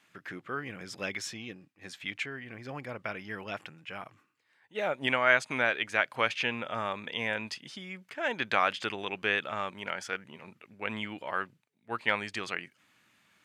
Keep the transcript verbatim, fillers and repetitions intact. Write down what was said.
for Cooper, you know, his legacy and his future. You know, he's only got about a year left in the job. Yeah, you know, I asked him that exact question, um, and he kind of dodged it a little bit. Um, you know, I said, you know, when you are working on these deals, are you